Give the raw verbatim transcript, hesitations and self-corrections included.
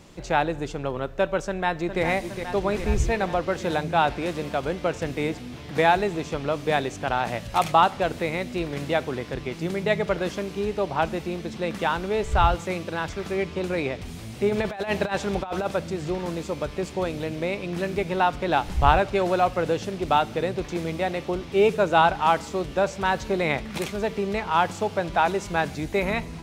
छियालीस दशमलव उनहत्तर परसेंट मैच जीते हैं, तो वहीं तीसरे नंबर पर श्रीलंका आती है जिनका विन परसेंटेज बयालीस दशमलव बयालीस का रहा है। अब बात करते हैं टीम इंडिया को लेकर के। टीम इंडिया के प्रदर्शन की तो भारतीय टीम पिछले इक्यानवे साल से इंटरनेशनल क्रिकेट खेल रही है। टीम ने पहला इंटरनेशनल मुकाबला पच्चीस जून उन्नीस सौ बत्तीस को इंग्लैंड में इंग्लैंड के खिलाफ खेला। भारत के ओवरऑल प्रदर्शन की बात करें तो टीम इंडिया ने कुल एक हजार आठ सौ दस मैच खेले हैं, जिसमें से टीम ने आठ सौ पैंतालीस मैच जीते हैं